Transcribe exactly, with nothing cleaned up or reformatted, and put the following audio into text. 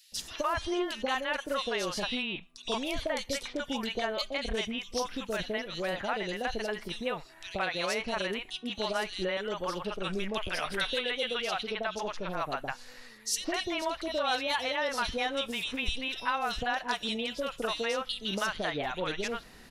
Fácil ganar trofeos aquí. Comienza el texto publicado en Reddit por Supercell. Voy a dejar el enlace en la descripción para que vayáis a Reddit y podáis leerlo por vosotros mismos, pero os lo estoy leyendo yo, así que tampoco es que os haga falta. Sentimos que todavía era demasiado difícil avanzar a quinientos trofeos y más allá. Bueno, yo no